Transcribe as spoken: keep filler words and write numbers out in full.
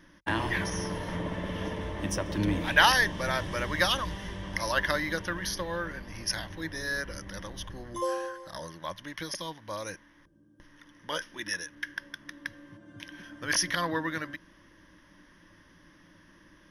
Now, yes. It's up to me. I died, but I, but we got him. I like how you got the restore, and he's halfway dead. I thought that was cool. I was about to be pissed off about it, but we did it. Let me see kind of where we're going to be.